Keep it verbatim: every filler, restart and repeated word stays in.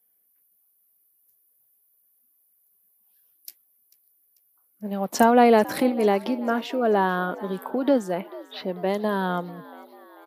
אני רוצה אולי להתחיל מלהגיד משהו על הריקוד הזה, שבין